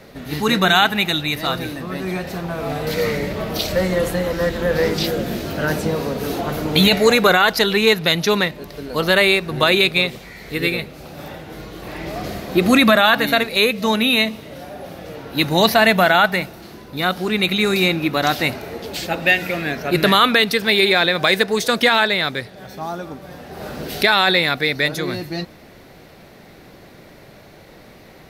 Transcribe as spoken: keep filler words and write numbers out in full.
ये पूरी बारात निकल रही है साथ ही। ये पूरी बारात चल रही है इस बेंचों में। और ज़रा ये भाई एक है, ये देखें, ये पूरी बारात है, सिर्फ एक दो नहीं है, ये बहुत सारे बारात हैं यहाँ पूरी निकली हुई है इनकी बारातें सब बेंचों में। ये तमाम बेंचेस में यही हाल है। मैं भाई से पूछता हूँ क्या हाल है यहाँ पे, क्या हाल है यहाँ पे बेंचों में?